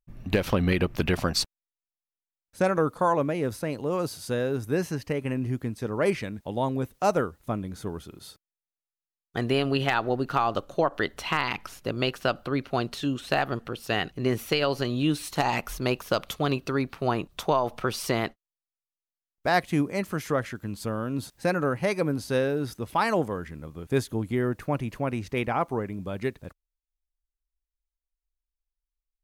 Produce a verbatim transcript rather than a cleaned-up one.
definitely made up the difference. Senator Karla May of Saint Louis says this is taken into consideration along with other funding sources. And then we have what we call the corporate tax that makes up three point two seven percent. And then sales and use tax makes up twenty-three point one two percent. Back to infrastructure concerns, Senator Hageman says the final version of the fiscal year twenty twenty state operating budget that